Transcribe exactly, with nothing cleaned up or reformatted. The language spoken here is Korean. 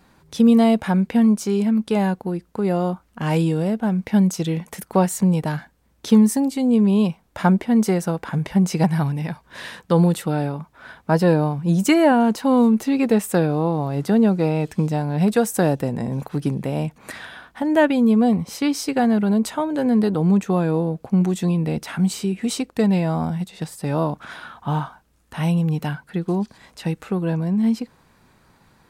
김이나의 밤편지 함께하고 있고요. 아이유의 밤편지를 듣고 왔습니다. 김승주님이 밤편지에서 밤편지가 나오네요. 너무 좋아요. 맞아요. 이제야 처음 틀게 됐어요. 애저녁에 등장을 해줬어야 되는 곡인데 한다비님은 실시간으로는 처음 듣는데 너무 좋아요. 공부 중인데 잠시 휴식되네요 해주셨어요. 아, 다행입니다. 그리고 저희 프로그램은 한 시,